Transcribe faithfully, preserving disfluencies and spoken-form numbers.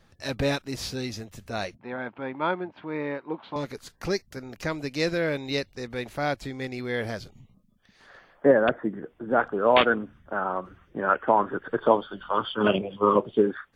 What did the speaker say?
about this season to date. There have been moments where it looks like it's clicked and come together, and yet there have been far too many where it hasn't. Yeah, that's exactly right. And, um, you know, at times it's, it's obviously frustrating as well because,